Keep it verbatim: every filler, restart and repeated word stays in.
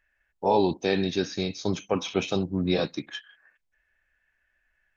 polo, o ténis, assim, são desportos bastante mediáticos.